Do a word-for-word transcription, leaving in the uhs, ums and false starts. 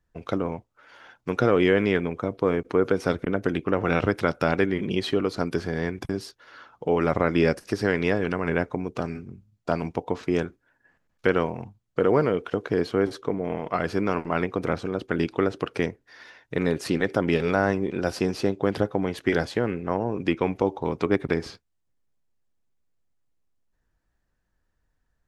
Nunca lo, nunca lo vi venir, nunca pude, pude pensar que una película fuera a retratar el inicio, los antecedentes o la realidad que se venía de una manera como tan, tan un poco fiel. Pero, pero bueno, yo creo que eso es como a veces normal encontrarse en las películas porque en el cine también la, la ciencia encuentra como inspiración, ¿no? Digo un poco, ¿tú qué crees?